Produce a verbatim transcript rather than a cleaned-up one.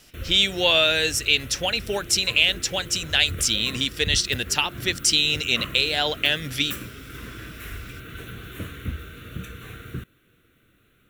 He was in twenty fourteen and twenty nineteen. He finished in the top fifteen in A L M V